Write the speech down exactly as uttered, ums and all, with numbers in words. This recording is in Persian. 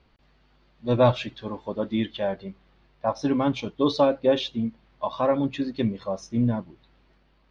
ببخشید تو رو خدا دیر کردیم. تقصیر من شد. دو ساعت گشتیم. آخرم اون چیزی که میخواستیم نبود.